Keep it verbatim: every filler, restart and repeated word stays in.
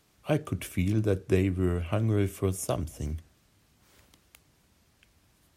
I could feel that they were hungry for something.